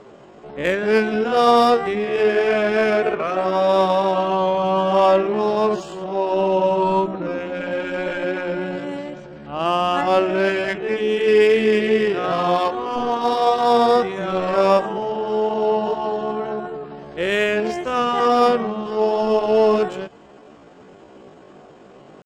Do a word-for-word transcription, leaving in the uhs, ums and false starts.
en la tierra los hombres. Alegría, paz y amor, esta noche